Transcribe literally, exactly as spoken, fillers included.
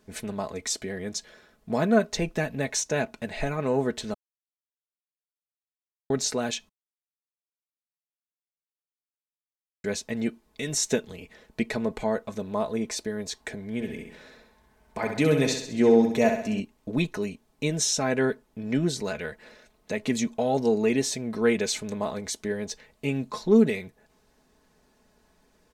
from the Motley Experience, why not take that next step and head on over to the forward slash address, and you instantly become a part of the Motley Experience community. By doing this, you'll get the weekly insider newsletter that gives you all the latest and greatest from the Motley Experience, including